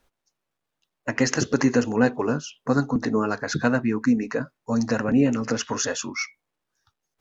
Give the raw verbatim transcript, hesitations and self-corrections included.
Aquestes petites molècules poden continuar la cascada bioquímica o intervenir en altres processos.